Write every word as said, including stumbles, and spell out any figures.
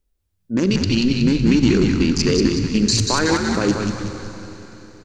Many teens make videos these days inspired by